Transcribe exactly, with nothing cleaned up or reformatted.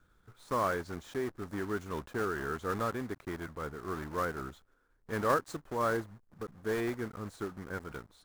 size and shape of the original terriers are not indicated by the early writers, and art supplies but vague and uncertain evidence.